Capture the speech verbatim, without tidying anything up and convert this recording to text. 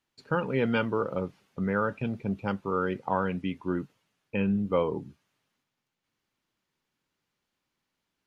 He is currently a member of American contemporary R and B group En Vogue.